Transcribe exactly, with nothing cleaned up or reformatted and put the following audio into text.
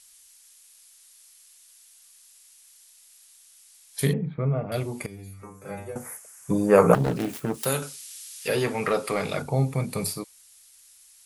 Sí, suena algo que disfrutaría. Y hablando de disfrutar, ya llevo un rato en la compu, entonces